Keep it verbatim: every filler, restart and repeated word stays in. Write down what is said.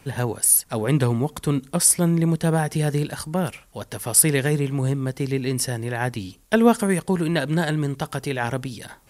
الهوس، أو عندهم وقت أصلا لمتابعة هذه الأخبار والتفاصيل غير المهمة للإنسان العادي. الواقع يقول إن أبناء المنطقة العربية